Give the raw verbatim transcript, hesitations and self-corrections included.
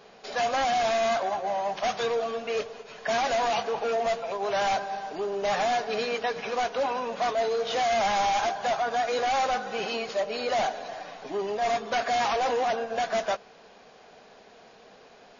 سماؤه فطر به كان وعده مفعولا إن هذه تذكرة فمن شاء اتخذ إلى ربه سبيلا إن ربك يعلم أنك